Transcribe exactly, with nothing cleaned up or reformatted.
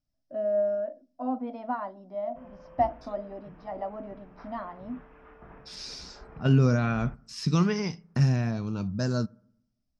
eh, opere valide rispetto agli origi- ai lavori originali? Allora, secondo me è una bella